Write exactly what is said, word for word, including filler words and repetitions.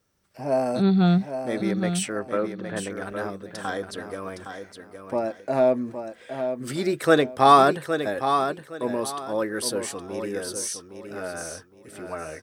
Uh, Mhm. maybe a Mhm. mixture of both depending on how the tides are going. But, um, V D Clinic Pod, Clinic Pod, almost all your social medias, uh, if you wanna